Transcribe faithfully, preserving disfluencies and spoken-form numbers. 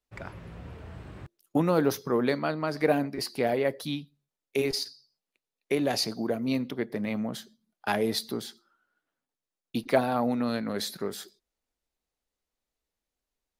Uno de los problemas más grandes que hay aquí es el aseguramiento que tenemos a estos y cada uno de nuestros